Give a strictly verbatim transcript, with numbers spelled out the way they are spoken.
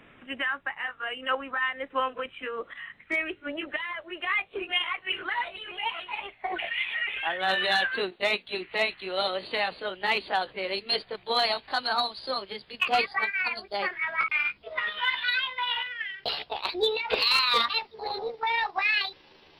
You down forever. You know we riding this one with you. Seriously, you got, we got you, man. I just love you, man. I love y'all too. Thank you, thank you. Oh, it sounds so nice out there. They missed the boy. I'm coming home soon. Just be patient. I'm coming back. You know, worldwide.